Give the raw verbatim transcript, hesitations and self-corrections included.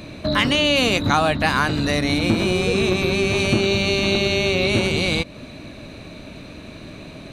అనే కవట అందరే